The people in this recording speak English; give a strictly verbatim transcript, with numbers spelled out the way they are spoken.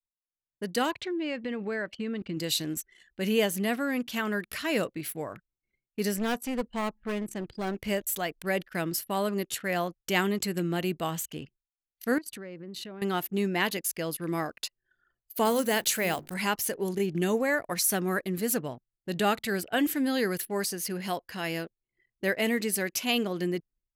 The doctor may have been aware of human conditions, but he has never encountered coyote before. He does not see the paw prints and plum pits like breadcrumbs following a trail down into the muddy bosque. First Raven, showing off new magic skills, remarked, "Follow that trail. Perhaps it will lead nowhere or somewhere invisible." The doctor is unfamiliar with forces who help coyote. Their energies are tangled in the